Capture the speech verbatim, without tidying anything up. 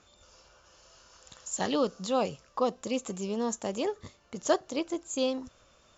салют джой код триста девяносто один пятьсот тридцать семь